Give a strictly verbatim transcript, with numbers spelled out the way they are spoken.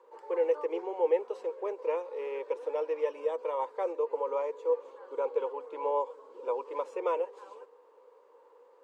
Bueno, en este mismo momento se encuentra eh, personal de vialidad trabajando, como lo ha hecho durante los últimos, las últimas semanas,